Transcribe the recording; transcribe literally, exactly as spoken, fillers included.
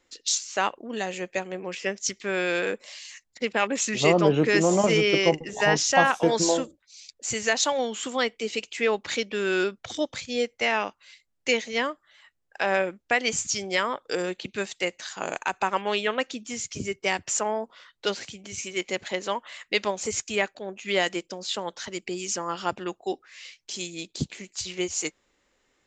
Ça, ouh là, je perds mes mots, je suis un petit peu pris par le sujet. Non, mais je, Donc, euh, non, non, je te ces comprends achats ont parfaitement. sou- ces achats ont souvent été effectués auprès de propriétaires terriens euh, palestiniens euh, qui peuvent être euh, apparemment, il y en a qui disent qu'ils étaient absents, d'autres qui disent qu'ils étaient présents, mais bon, c'est ce qui a conduit à des tensions entre les paysans arabes locaux qui, qui cultivaient ces